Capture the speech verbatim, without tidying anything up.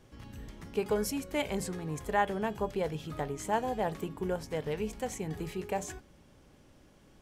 que consiste en suministrar una copia digitalizada de artículos de revistas científicas